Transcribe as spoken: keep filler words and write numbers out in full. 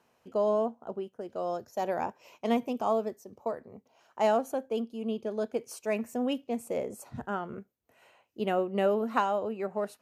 goal, a weekly goal, et cetera. And I think all of it's important. I also think you need to look at strengths and weaknesses. Um, you know, know how your horse